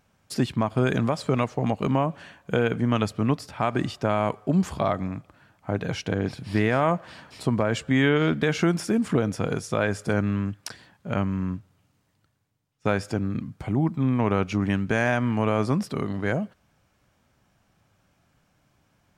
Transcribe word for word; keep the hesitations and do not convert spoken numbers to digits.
mache, in was für einer Form auch immer, äh, wie man das benutzt, habe ich da Umfragen halt erstellt, wer zum Beispiel der schönste Influencer ist, sei es denn ähm, sei es denn Paluten oder Julian Bam oder sonst irgendwer.